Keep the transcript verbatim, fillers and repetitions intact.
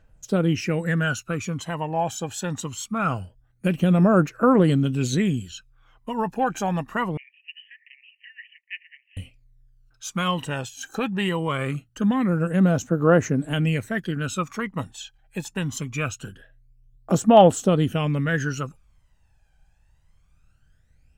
Studies show M S patients have a loss of sense of smell that can emerge early in the disease, but reports on the prevalence of symptoms vary significantly. Smell tests could be a way to monitor M S progression and the effectiveness of treatments, it's been suggested. A small study found the measures of